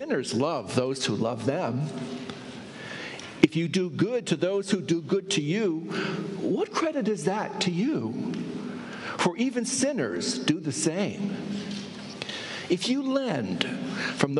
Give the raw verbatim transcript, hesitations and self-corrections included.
Sinners love those who love them. If you do good to those who do good to you, what credit is that to you? For even sinners do the same. If you lend from